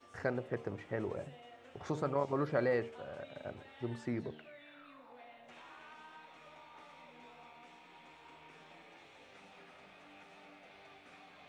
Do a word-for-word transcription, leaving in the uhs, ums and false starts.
دخلنا في حته مش حلوه يعني، وخصوصا ان هو ملوش علاج، ف يعني دي مصيبه.